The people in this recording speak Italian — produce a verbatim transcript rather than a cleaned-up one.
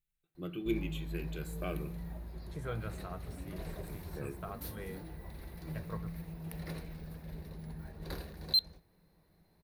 Ma tu quindi ci sei già stato? Ci sono già stato, sì, sì, sì, ci sono Eh, stato e è proprio